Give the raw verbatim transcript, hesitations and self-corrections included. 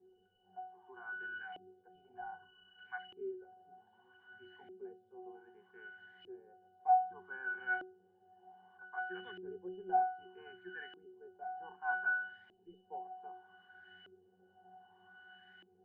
la struttura della cascina marchesa, il complesso dove vedete c'è spazio per farsi la doccia, ripocillarsi e chiudere qui questa giornata di sport.